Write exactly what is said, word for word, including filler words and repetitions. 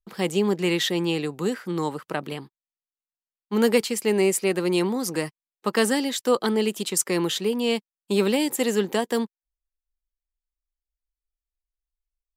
необходимы для решения любых новых проблем. Многочисленные исследования мозга показали, что аналитическое мышление является результатом